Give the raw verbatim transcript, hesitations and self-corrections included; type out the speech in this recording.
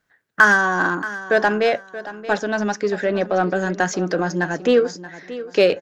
Uh, però també persones amb esquizofrènia poden presentar símptomes negatius, que